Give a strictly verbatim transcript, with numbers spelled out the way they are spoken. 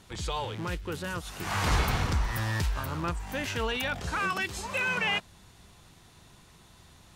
Hey, Solly. Mike Wazowski. I'm officially a college student!